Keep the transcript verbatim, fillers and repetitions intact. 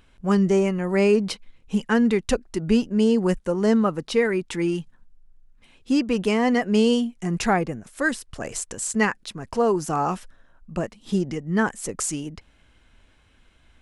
One day in a rage, he undertook to beat me with the limb of a cherry tree. He began at me and tried in the first place to snatch my clothes off, but he did not succeed.